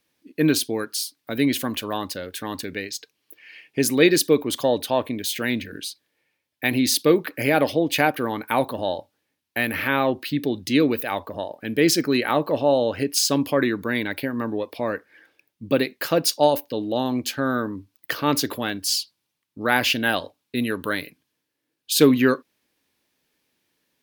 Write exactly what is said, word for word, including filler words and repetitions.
into sports. I think he's from Toronto, Toronto-based. His latest book was called Talking to Strangers. And he spoke, he had a whole chapter on alcohol and how people deal with alcohol. And basically, alcohol hits some part of your brain. I can't remember what part, but it cuts off the long-term consequence rationale in your brain. So you're